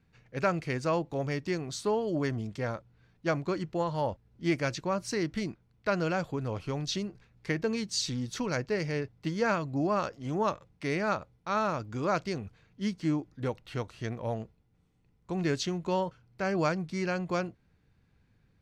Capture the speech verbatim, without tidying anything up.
会当摕走公平顶所有的物件。也毋过一般吼，伊会甲一寡制品，等落来分互乡亲，摕转去市厝内底的猪啊、牛啊、羊啊、鸡啊、鸭啊、鹅啊等，以求陆续兴旺。讲到唱歌，台湾宜兰县